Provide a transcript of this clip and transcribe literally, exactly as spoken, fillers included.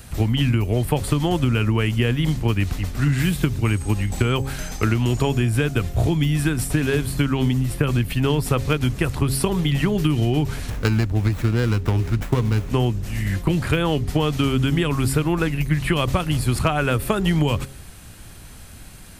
Promis le renforcement de la loi Egalim pour des prix plus justes pour les producteurs. Le montant des aides promises s'élève selon le ministère des Finances à près de quatre cents millions d'euros. Les professionnels attendent toutefois maintenant du concret. En point de, de mire, le salon de l'agriculture à Paris, ce sera à la fin du mois.